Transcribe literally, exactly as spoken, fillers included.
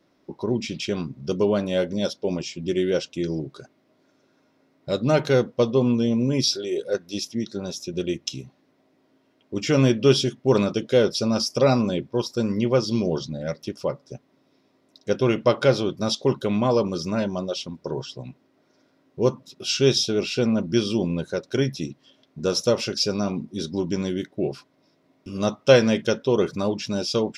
круче, чем добывание огня с помощью деревяшки и лука. Однако подобные мысли от действительности далеки. Ученые до сих пор натыкаются на странные, просто невозможные артефакты, которые показывают, насколько мало мы знаем о нашем прошлом. Вот шесть совершенно безумных открытий, доставшихся нам из глубины веков, над тайной которых научное сообщество